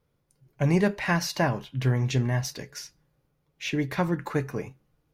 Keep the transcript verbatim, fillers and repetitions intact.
Anita passed out during gymnastics. She recovered quickly.